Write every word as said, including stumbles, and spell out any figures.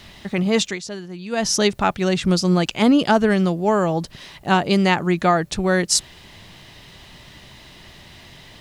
American history said that the U S slave population was unlike any other in the world uh, in that regard, to where it's